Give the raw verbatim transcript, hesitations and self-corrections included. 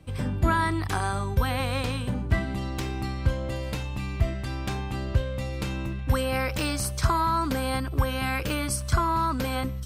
run away. Where is tall man? Where is tall man?